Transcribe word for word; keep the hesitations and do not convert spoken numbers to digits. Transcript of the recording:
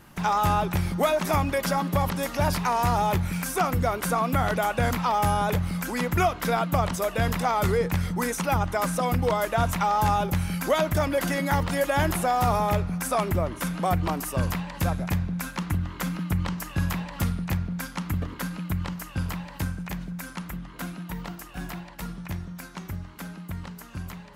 all. Welcome the champ of the clash all. Sun gun sound murder them all. We blood clad but so them call we. We slaughter sound boy that's all. Welcome the king of the dance hall. Sun guns, bad man sound. Zaga.